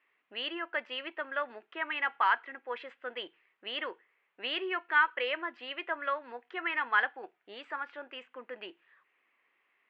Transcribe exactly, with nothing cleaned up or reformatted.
వీరి యొక్క జీవితంలో ముఖ్యమైన పాత్రను పోషిస్తుంది. వీరు వీరి యొక్క ప్రేమ జీవితంలో ముఖ్యమైన మలుపు ఈ సంవత్సరం తీసుకుంటుంది.